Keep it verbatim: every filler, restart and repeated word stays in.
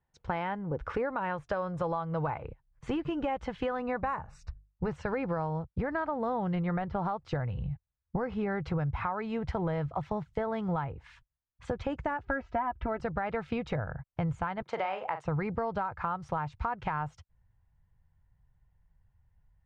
plan with clear milestones along the way, so you can get to feeling your best. With Cerebral, you're not alone in your mental health journey. We're here to empower you to live a fulfilling life. So take that first step towards a brighter future and sign up today at cerebral.com slash podcast